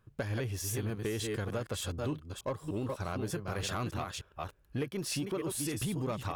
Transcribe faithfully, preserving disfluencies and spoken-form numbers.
پہلے حصے میں پیش کردہ تشدد اور خون خرابے سے پریشان تھا، لیکن سیکول اس سے بھی برا تھا۔